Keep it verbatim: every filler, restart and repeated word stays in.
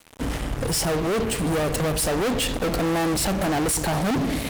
ሰዎች የጥበብ ሰዎች እውቅናን ሰጥተናል እስካሁን